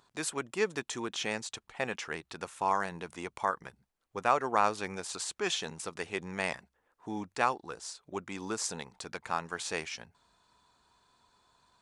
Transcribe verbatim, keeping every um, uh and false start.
This would give the two a chance to penetrate to the far end of the apartment without arousing the suspicions of the hidden man, who doubtless would be listening to the conversation.